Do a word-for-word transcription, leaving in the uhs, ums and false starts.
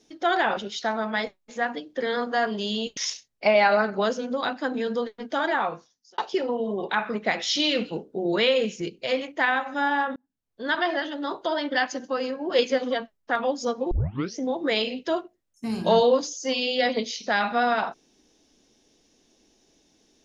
litoral, a gente estava mais adentrando ali, é, Alagoas indo a caminho do litoral. Só que o aplicativo, o Waze, ele estava... Na verdade, eu não estou lembrada se foi o Waze, a gente já estava usando nesse momento, Sim. ou se a gente estava